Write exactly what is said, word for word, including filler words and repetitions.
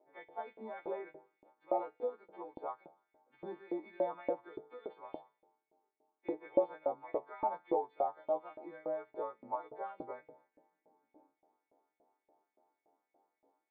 Kijk, vijftien jaar geleden, terwijl het Turkenkrol zag, voelde iedereen mij of ik Turks was. Ik was een Marokkanen klootzak en dan dacht iedereen of ik Marokkaans ben.